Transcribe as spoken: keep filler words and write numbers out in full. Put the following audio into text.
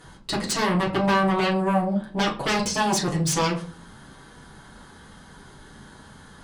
took a turn up and down the long room, not quite at ease with himself.